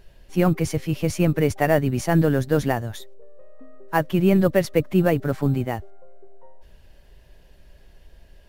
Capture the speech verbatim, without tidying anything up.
Ción que se fije siempre estará divisando los dos lados, adquiriendo perspectiva y profundidad.